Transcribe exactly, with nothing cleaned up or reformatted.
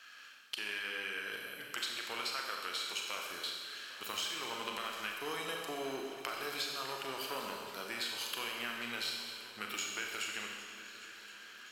Και υπήρξαν και πολλές άκαπες προσπάθειες. Με τον Σύλλογο, με τον Παναθηναϊκό, είναι που παλεύεις ένα ολόκληρο χρόνο. Δηλαδή, είσαι οκτώ εννιά μήνες με τους συμπαίκτες σου και με